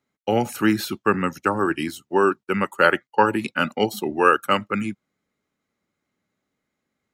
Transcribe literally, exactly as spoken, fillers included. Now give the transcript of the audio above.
All three supermajorities were Democratic Party and also were accompanied